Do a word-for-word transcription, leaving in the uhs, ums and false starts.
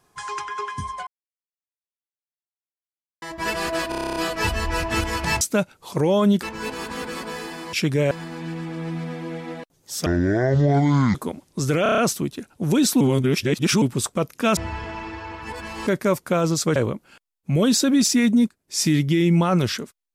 Хроник Чига. Салам алейкум. Здравствуйте. Вы слушаете выпуск подкаста «Кавказа с Ваевым». Мой собеседник Сергей Манышев.